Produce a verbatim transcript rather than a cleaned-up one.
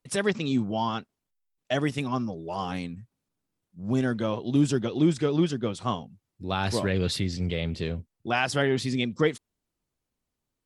it's everything you want, everything on the line. Winner go, loser go, lose go, loser goes home. Last Bro. regular season game too. Last regular season game. Great.